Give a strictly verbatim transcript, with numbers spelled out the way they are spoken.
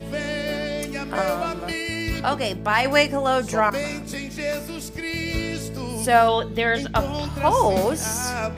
Um, okay, Byway Hello Drama. So there's a post